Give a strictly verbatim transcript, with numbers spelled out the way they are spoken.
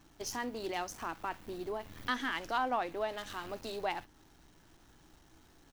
ชั่นดีแล้วสถาปัตย์ดีด้วยอาหารก็อร่อยด้วยนะคะเมื่อกี้แวบ